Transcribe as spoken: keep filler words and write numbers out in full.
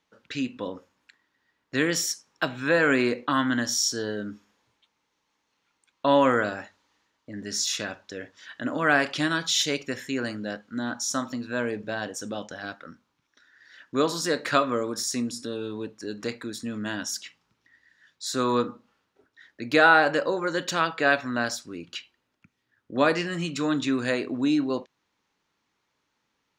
people. There is a very ominous uh, aura in this chapter. An aura I cannot shake the feeling that not something very bad is about to happen. We also see a cover which seems to with uh, Deku's new mask. So uh, the guy, the over-the-top guy from last week, why didn't he join Yuhei? We will